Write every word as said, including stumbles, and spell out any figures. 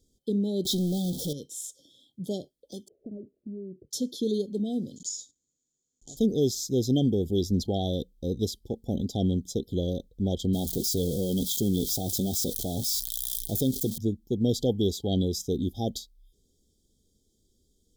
emerging markets that excite you particularly at the moment? I think there's there's a number of reasons why at this point in time in particular emerging markets are, are an extremely exciting asset class. I think the, the, the most obvious one is that you've had